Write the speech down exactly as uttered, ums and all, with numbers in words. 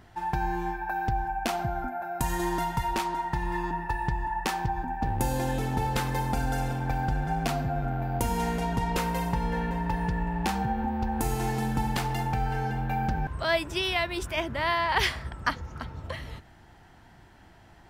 Bom dia, Amsterdã!